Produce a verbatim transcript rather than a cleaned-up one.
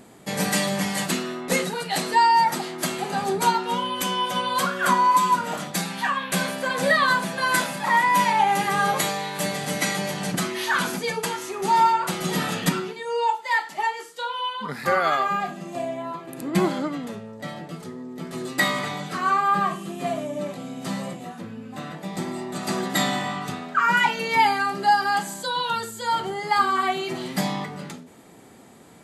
Between the dirt and the rubble, I must have lost myself. I see what you are, and I'm knocking you off that pedestal. Yeah.